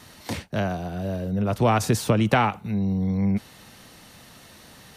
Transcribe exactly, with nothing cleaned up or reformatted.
eh, nella tua sessualità mh,